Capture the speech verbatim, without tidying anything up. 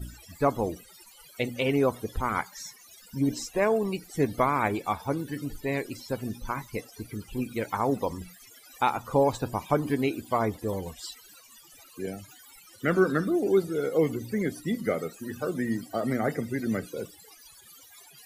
double in any of the packs, you would still need to buy one hundred thirty-seven packets to complete your album at a cost of one hundred eighty-five dollars. Yeah. Remember, remember what was the, oh, the thing that Steve got us. We hardly, I mean, I completed my set.